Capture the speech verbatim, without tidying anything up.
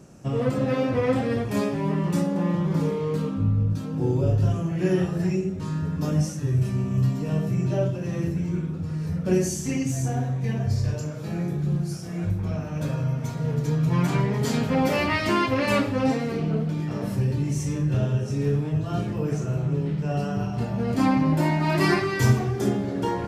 Boa tão leve, mas tem a vida breve, precisa que achar jeito sem parar. A felicidade é uma coisa louca.